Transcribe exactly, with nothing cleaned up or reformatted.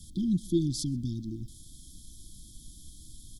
Don't feel so badly.